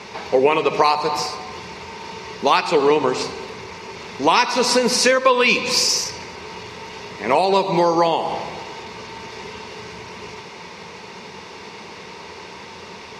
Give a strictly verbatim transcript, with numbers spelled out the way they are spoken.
or one of the prophets. Lots of rumors. Lots of sincere beliefs. And all of them were wrong.